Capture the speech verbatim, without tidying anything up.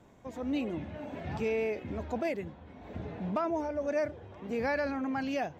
Osornino, que nos cooperen. Vamos a lograr llegar a la normalidad.